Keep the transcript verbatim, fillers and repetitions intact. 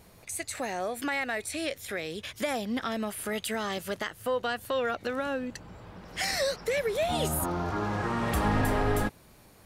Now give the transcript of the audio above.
At twelve, my M O T at three, then I'm off for a drive with that four by four up the road. There he is!